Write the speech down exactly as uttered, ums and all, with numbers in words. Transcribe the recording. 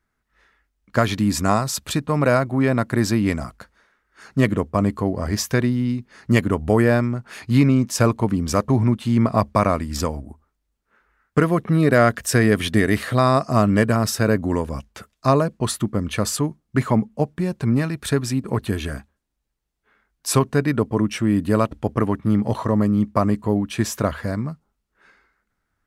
Každý z nás přitom reaguje na krizi jinak. Někdo panikou a hysterií, někdo bojem, jiný celkovým zatuhnutím a paralýzou. Prvotní reakce je vždy rychlá a nedá se regulovat, ale postupem času bychom opět měli převzít otěže. Co tedy doporučuji dělat po prvotním ochromení panikou či strachem?